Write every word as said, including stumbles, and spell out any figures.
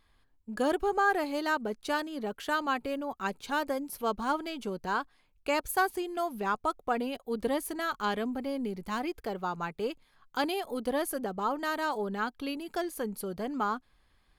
ગર્ભમાં રહેલા બચ્ચાની રક્ષા માટેનું આચ્છાદન સ્વભાવને જોતાં, કેપ્સાસીનનો વ્યાપકપણે ઉધરસના આરંભને નિર્ધારિત કરવા માટે અને ઉધરસ દબાવનારાઓના ક્લિનિકલ સંશોધનમાં